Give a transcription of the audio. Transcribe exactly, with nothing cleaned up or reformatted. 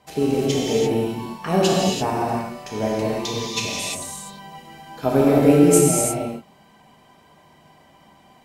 Clean your baby out of the back directly to your chest. Cover your baby's head